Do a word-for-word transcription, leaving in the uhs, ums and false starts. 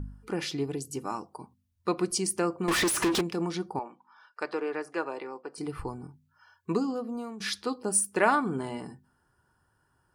прошли в раздевалку, по пути столкнувшись с каким-то мужиком, который разговаривал по телефону. Было в нем что-то странное.